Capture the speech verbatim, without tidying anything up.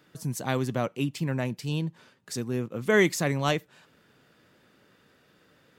since I was about eighteen or nineteen because I live a very exciting life.